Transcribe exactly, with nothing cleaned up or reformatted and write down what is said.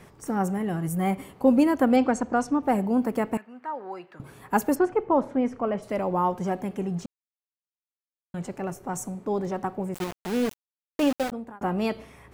São as melhores, né? Combina também com essa próxima pergunta, que é a pergunta oito. As pessoas que possuem esse colesterol alto, já tem aquele dia, aquela situação toda, já está convivendo com isso, tentando um tratamento,